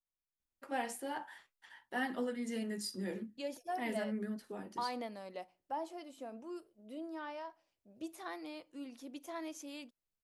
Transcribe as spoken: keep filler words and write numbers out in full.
varsa ben olabileceğini düşünüyorum. Ya Her şöyle, zaman bir umut vardır. aynen öyle. Ben şöyle düşünüyorum. Bu dünyaya bir tane ülke, bir tane şehir